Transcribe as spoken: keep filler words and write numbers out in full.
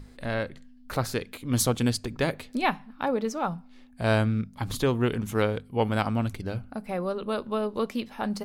uh, classic misogynistic deck. Yeah, I would as well. Um, I'm still rooting for a one without a monarchy, though. Okay, well, we'll we'll, we'll keep hunting.